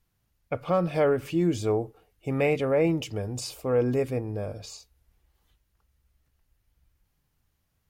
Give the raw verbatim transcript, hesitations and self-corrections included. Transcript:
Upon her refusal, he made arrangements for a live-in nurse.